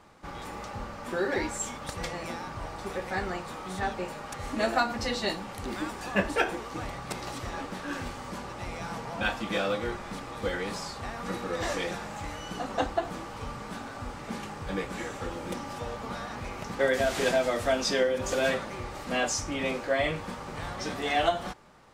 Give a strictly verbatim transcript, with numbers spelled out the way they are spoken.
breweries and keep it friendly and happy. No competition. Matthew Gallagher, Aquarius, from Heroic Maine. I make beer for a living. Very happy to have our friends here in today. Matt's eating grain. Is it Vienna?